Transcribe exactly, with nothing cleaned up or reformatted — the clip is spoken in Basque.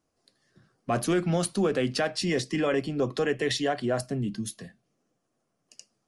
Batzuek moztu eta itsatsi estiloarekin doktore tesiak idazten dituzte.